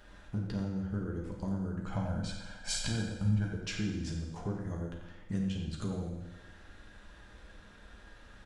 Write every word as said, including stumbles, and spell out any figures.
A dun herd of armored cars stood under the trees in the courtyard, engines going.